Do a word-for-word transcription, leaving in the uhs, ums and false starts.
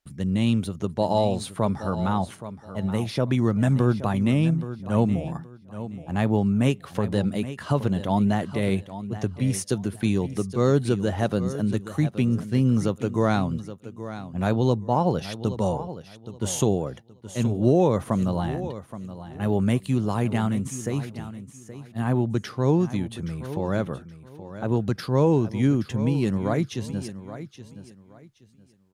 the names of the Baals from her mouth, and they shall be remembered by name no more. And I will make for them a covenant on that day with the beasts of the field, the birds of the heavens, and the creeping things of the ground. And I will abolish the bow, the sword, and war from the land. And I will make you lie down in safety, and I will betroth you to me forever. I will betroth you to me in righteousness.